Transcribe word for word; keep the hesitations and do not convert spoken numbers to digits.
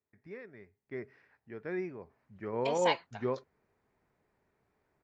tiene, que yo te digo, yo, Exacto. yo,